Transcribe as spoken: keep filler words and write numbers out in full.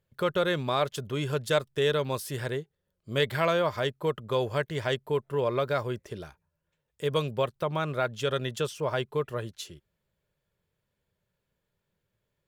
ନିକଟରେ ମାର୍ଚ୍ଚ ଦୁଇହଜାର ତେର ମସିହାରେ ମେଘାଳୟ ହାଇକୋର୍ଟ ଗୌହାଟୀ ହାଇକୋର୍ଟରୁ ଅଲଗା ହୋଇଥିଲା ଏବଂ ବର୍ତ୍ତମାନ ରାଜ୍ୟର ନିଜସ୍ୱ ହାଇକୋର୍ଟ ରହିଛି ।